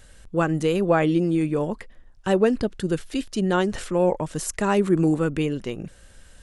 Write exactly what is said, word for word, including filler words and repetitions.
One day, while in New York, I went up to the fifty-ninth floor of a sky remover building.